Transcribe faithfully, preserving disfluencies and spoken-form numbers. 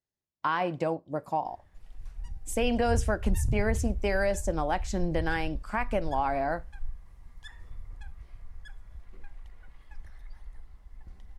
I don't recall. Same goes for conspiracy theorist and election-denying Kraken lawyer